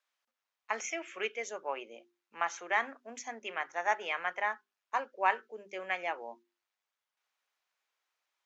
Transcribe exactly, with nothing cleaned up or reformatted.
El seu fruit és ovoide, mesurant un centímetre de diàmetre, el qual conté una llavor.